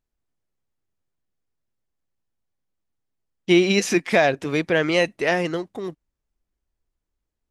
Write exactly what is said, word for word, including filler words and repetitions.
Que isso, cara? Tu veio pra minha terra e não contou.